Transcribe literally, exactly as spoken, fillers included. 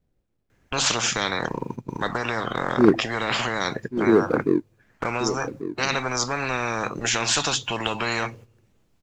نصرف يعني مبالغ آه، أكيد. كبيرة أوي يعني. أكيد آه، أكيد. فاهم قصدي؟ أكيد. إحنا بالنسبة لنا مش أنشطة طلابية،